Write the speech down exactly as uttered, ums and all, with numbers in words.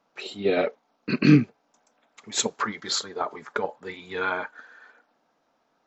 here. We saw previously that we've got the uh,